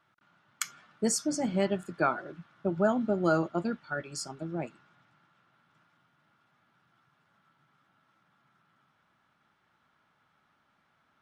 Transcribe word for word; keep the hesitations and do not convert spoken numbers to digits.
This was ahead of the Guard, but well below other parties on the right.